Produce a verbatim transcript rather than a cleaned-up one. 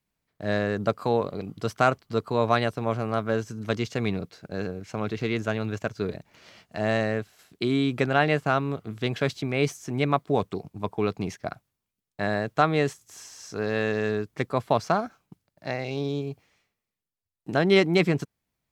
do, koło, do startu, do kołowania to można nawet dwadzieścia minut w samolocie siedzieć, zanim on wystartuje. I generalnie tam w większości miejsc nie ma płotu wokół lotniska. Tam jest tylko fosa i no nie, nie wiem, co